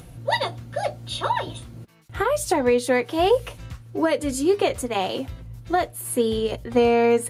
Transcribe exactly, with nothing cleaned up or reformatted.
What a good choice. Hi, Strawberry Shortcake. What did you get today? Let's see, there's